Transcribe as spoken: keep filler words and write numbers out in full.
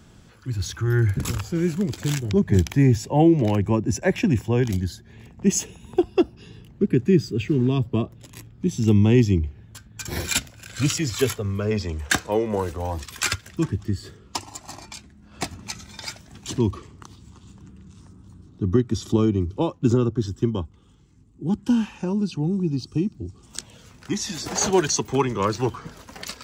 with a screw. Oh, so there's more timber. Look at this. Oh my god, it's actually floating. This this look at this. I shouldn't laugh, but this is amazing. This is just amazing. Oh my god. Look at this. Look. The brick is floating. Oh, there's another piece of timber. What the hell is wrong with these people? This is this is what it's supporting, guys. Look.